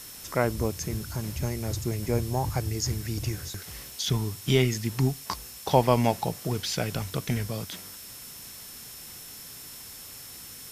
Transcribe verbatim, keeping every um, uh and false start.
subscribe button and join us to enjoy more amazing videos. So here is the book cover mockup website I'm talking about.